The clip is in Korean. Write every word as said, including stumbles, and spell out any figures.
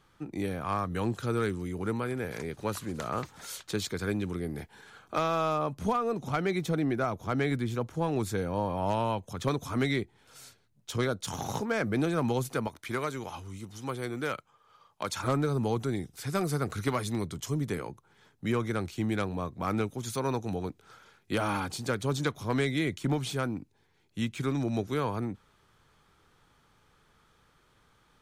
예, 아, 명카드라이브. 오랜만이네. 예, 고맙습니다. 제시카 잘했는지 모르겠네. 아, 포항은 과메기철입니다. 과메기 드시러 포항 오세요. 아, 저는 과메기, 저희가 처음에 몇 년 전에 먹었을 때 막 비려가지고, 아우, 이게 무슨 맛이야 했는데, 아, 잘하는 데 가서 먹었더니 세상 세상 그렇게 맛있는 것도 처음이돼요. 미역이랑 김이랑 막 마늘, 고추 썰어 넣고 먹은, 야, 진짜, 저 진짜 과메기 김 없이 한 이 킬로그램는 못 먹고요. 한,